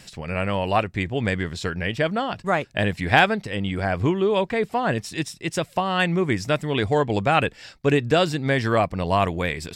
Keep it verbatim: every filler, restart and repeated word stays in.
one. And I know a lot of people, maybe of a certain age, have not. Right. And if you haven't and you have Hulu, okay, fine. It's it's it's a fine movie. There's nothing really horrible about it, but it doesn't measure up in a lot of ways.